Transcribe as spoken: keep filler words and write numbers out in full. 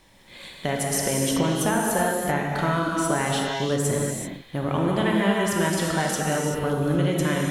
That's Spanish Corn Salsa dot com slash listen. Now we're only going to have this masterclass available for a limited time.